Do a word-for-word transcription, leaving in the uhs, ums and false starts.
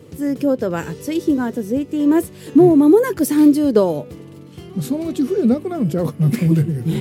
京都は暑い日が続いています。もう間もなくさんじゅうど、そのうち冬なくなるんちゃうかなと思ってるけど